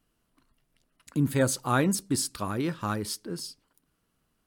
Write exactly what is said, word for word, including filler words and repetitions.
In Vers eins bis drei heißt es: